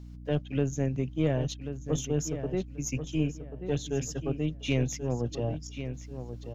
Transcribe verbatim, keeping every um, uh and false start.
در طول زندگی‌اش با سوء استفاده فیزیکی یا سوء استفاده جنسی مواجه است.